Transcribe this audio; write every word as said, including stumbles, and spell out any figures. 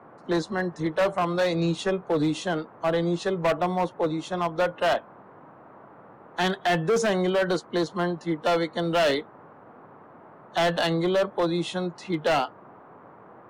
displacement theta from the initial position or initial bottommost position of the track, and at this angular displacement theta we can write at angular position theta